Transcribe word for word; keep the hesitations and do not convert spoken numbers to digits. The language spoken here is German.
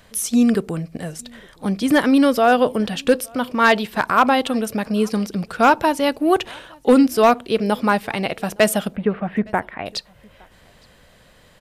Cin gebunden ist. Und diese Aminosäure unterstützt nochmal die Verarbeitung des Magnesiums im Körper sehr gut und sorgt eben nochmal für eine etwas bessere Bioverfügbarkeit.